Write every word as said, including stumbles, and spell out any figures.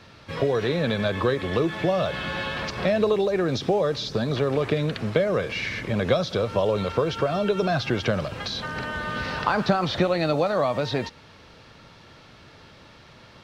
poured in in that great Luke flood. And a little later in sports, things are looking bearish in Augusta following the first round of the Masters tournament. I'm Tom Skilling in the Weather Office. It's